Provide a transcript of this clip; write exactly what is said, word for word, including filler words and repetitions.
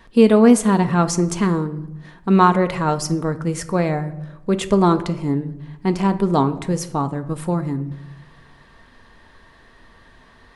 He had always had a house in town, a moderate house in Berkeley Square, which belonged to him and had belonged to his father before him.